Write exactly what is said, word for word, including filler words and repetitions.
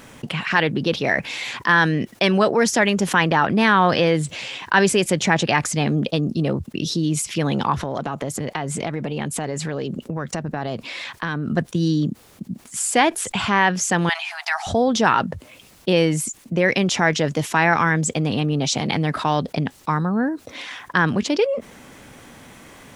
How did we get here? Um, and what we're starting to find out now is, obviously, it's a tragic accident, and you know he's feeling awful about this, as everybody on set is really worked up about it. Um, but the sets have someone who their whole job is they're in charge of the firearms and the ammunition, and they're called an armorer, um, which I didn't